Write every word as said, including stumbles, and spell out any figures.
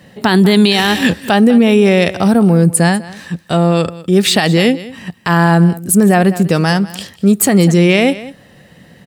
Pandémia. Pandémia je ohromujúca, je všade a sme zavretí doma, nič sa nedeje